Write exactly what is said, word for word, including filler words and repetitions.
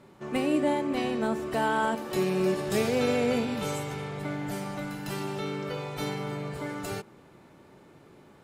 May the name of God be praised.